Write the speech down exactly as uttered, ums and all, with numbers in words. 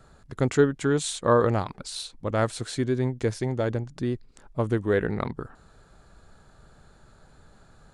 The contributors are anonymous, but I have succeeded in guessing the identity of the greater number.